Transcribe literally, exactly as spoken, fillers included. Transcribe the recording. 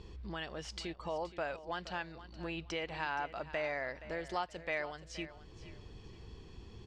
when it was too cold, but one time we did have a bear. There's lots of bear once you